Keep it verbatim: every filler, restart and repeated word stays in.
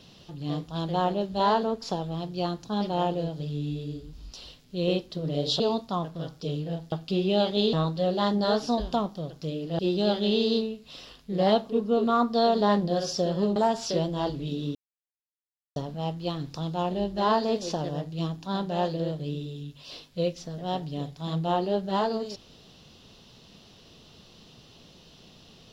Bien trimballe-balle, que ça va bien trimballerie. Et tous les gens ont emporté leur quillerie. Les de la noce ont emporté leur quillerie. Le plus gourmand de la noce se relationne à lui. Ça va bien trimballe-balle, et que ça va bien trimballerie. Et que ça va bien trimballe-balle.